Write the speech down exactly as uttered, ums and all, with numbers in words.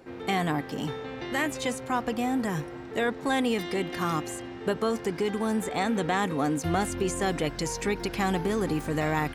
Anarchy. That's just propaganda. There are plenty of good cops, but both the good ones and the bad ones must be subject to strict accountability for their actions.